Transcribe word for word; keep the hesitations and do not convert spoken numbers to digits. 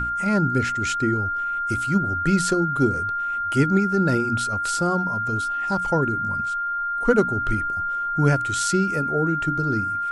And, Mister Steele, if you will be so good, give me the names of some of those half-hearted ones, critical people who have to see in order to believe.